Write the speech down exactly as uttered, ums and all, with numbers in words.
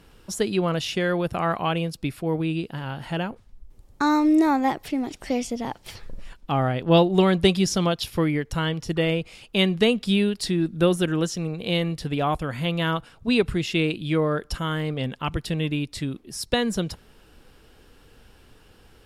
else that you want to share with our audience before we uh, head out? Um, no, that pretty much clears it up. All right. Well, Lauren, thank you so much for your time today. And thank you to those that are listening in to the Author Hangout. We appreciate your time and opportunity to spend some time